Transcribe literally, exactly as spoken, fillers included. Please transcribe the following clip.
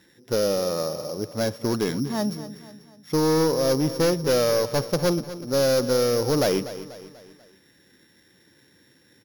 uh, with my students. Hanji. So uh, we said uh, first of all the the whole idea